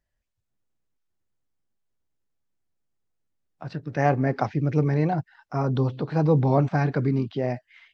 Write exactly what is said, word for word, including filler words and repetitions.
अच्छा पता है यार, मैं काफी मतलब मैंने ना अ, दोस्तों के साथ वो बॉन फायर कभी नहीं किया है.